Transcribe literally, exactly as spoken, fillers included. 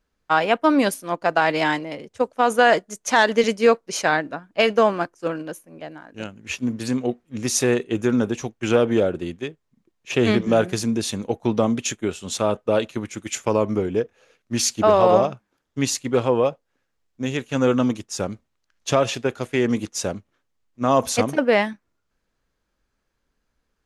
Aa, yapamıyorsun o kadar yani. Çok fazla çeldirici yok dışarıda. Evde olmak zorundasın genelde. Yani şimdi bizim o lise Edirne'de çok güzel bir yerdeydi. Hı Şehrin hı. merkezindesin. Okuldan bir çıkıyorsun. Saat daha iki buçuk üç falan böyle. Mis gibi Oo. hava. Mis gibi hava. Nehir kenarına mı gitsem? Çarşıda kafeye mi gitsem? Ne E yapsam? tabii.